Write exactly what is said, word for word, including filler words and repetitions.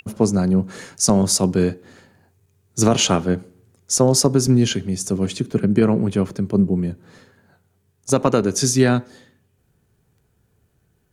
W Poznaniu są osoby z Warszawy, są osoby z mniejszych miejscowości, które biorą udział w tym podboomie. Zapada decyzja,